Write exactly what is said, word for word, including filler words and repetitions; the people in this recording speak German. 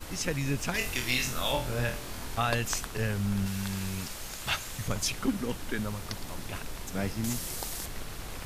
ist ja diese Zeit gewesen auch, äh, als, ähm, ich weiß, ich komme noch auf den Namen, das weiß ich nicht.